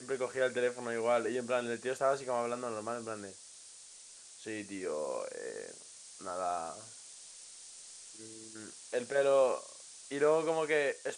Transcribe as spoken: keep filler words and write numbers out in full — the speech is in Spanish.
Siempre cogía el teléfono igual. Y en plan, el tío estaba así como hablando normal, en plan de... Sí, tío, eh... nada... El pelo... Y luego como que